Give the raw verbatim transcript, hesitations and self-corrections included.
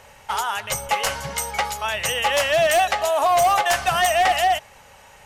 आन के